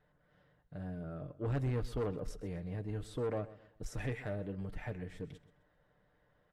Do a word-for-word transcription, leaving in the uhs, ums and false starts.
آه وهذه هي الصورة يعني هذه هي الصورة الصحيحة للمتحرش.